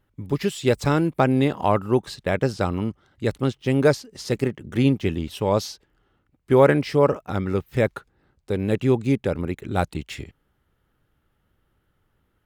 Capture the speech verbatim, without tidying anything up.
بہٕ چھس یژھان پننہِ آرڈرُک سٹیٹس زانُن یتھ مَنٛز Ching's secret green chilli sauce pure and sure املہٕ پھٮ۪کھ تہٕ نَٹی یوگی ٹٔرمٔرِک لاتے چھ۔